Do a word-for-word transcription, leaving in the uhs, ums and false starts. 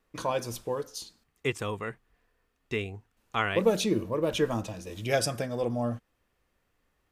collides with sports. It's over. Ding. All right. What about you? What about your Valentine's Day? Did you have something a little more